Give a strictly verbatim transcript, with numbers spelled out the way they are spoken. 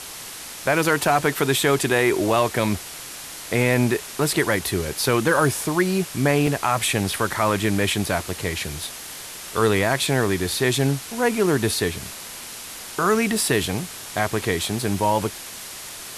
That is our topic for the show today. Welcome. And let's get right to it. So there are three main options for college admissions applications: early action, early decision, regular decision. Early decision applications involve